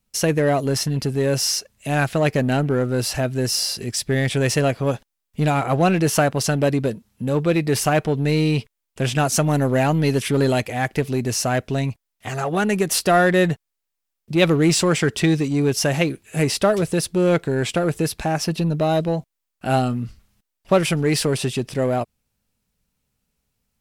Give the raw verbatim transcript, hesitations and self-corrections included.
say they're out listening to this, and I feel like a number of us have this experience where they say like, well, you know, I want to disciple somebody, but nobody discipled me. There's not someone around me that's really like actively discipling, and I want to get started. Do you have a resource or two that you would say, hey, hey, start with this book or start with this passage in the Bible? Um, what are some resources you'd throw out?